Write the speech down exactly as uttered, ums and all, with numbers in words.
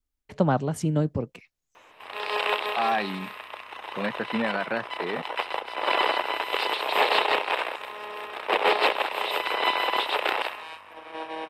tomarla, si no y por qué? Ay, con esto sí me agarraste, ¿eh?